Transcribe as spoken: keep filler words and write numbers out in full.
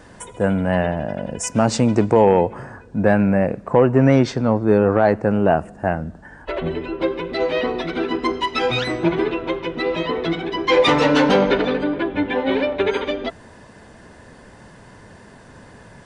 then uh, smashing the bow, then uh, coordination of the right and left hand.